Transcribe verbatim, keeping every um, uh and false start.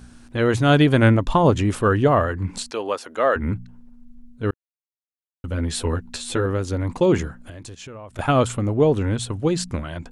There was not even an apology for a yard, still less a garden. There was of any sort to serve as an enclosure and to shut off the house from the wilderness of wasteland.